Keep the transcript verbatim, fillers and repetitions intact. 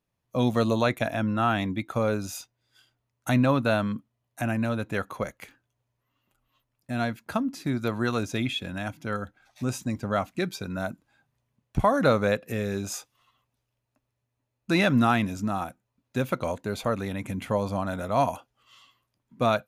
over the Leica M nine because I know them and I know that they're quick. And I've come to the realization after listening to Ralph Gibson that part of it is the M nine is not difficult. There's hardly any controls on it at all. But